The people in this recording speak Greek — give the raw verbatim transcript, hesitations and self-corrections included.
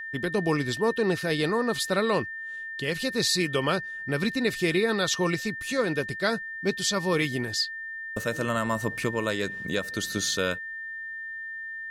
είπε τον πολιτισμό των Ιθαγενών Αυστραλών και εύχεται σύντομα να βρει την ευκαιρία να ασχοληθεί πιο εντατικά με τους Αβορίγινες. Θα ήθελα να μάθω πιο πολλά για, για αυτούς τους